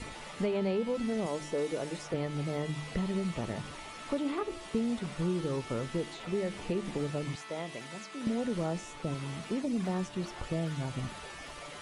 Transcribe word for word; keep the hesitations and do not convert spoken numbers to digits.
They enabled her also to understand the man better and better, for to have a thing to brood over which we are capable of understanding must be more to us than even the masters playing of it.